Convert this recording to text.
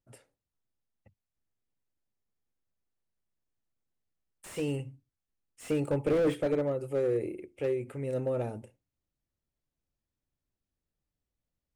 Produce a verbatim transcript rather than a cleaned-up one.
Sim, sim, comprei hoje pra Gramado, vai- pra ir com minha namorada.